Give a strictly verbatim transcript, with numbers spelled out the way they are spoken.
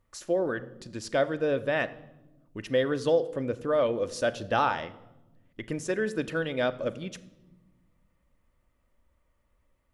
forward to discover the event, which may result from the throw of such a die. It considers the turning up of each